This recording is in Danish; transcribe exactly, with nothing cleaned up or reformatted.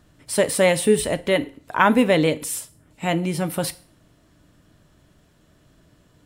Så, så jeg synes, at den ambivalens, han ligesom får